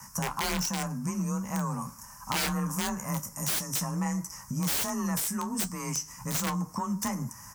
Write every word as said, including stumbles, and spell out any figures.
ta' għaxar biljun euro. Għal il-gvern qed essenzjalment jissellef flus biex isom kuntent